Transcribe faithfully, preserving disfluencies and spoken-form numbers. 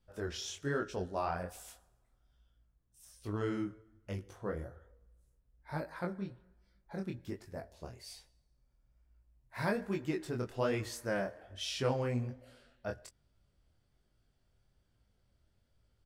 their spiritual life through a prayer. How, how do we, how did we get to that place? How did we get to the place that showing a